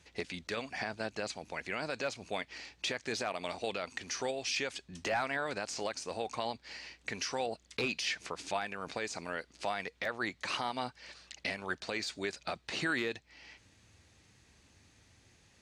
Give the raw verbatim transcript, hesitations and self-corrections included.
If you don't have that decimal point, if you don't have that decimal point, check this out. I'm going to hold down Control Shift down arrow. That selects the whole column. Control H for find and replace. I'm going to find every comma and replace with a period.